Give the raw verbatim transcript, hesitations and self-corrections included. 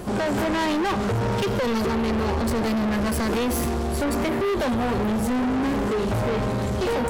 ぐらいの結構長めのお袖の長さです。そしてフードも水になっていて結構